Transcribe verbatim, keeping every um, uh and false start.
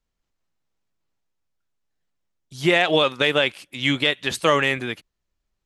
Yeah, well, they like you get just thrown into the